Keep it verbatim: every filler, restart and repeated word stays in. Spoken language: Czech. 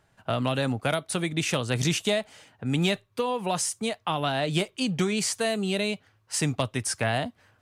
mladému Karabcovi, když šel ze hřiště. Mně to vlastně ale je i do jisté míry sympatické,